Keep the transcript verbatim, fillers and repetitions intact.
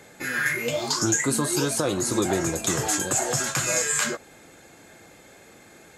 ミックスをする際にすごい便利な機能ですね。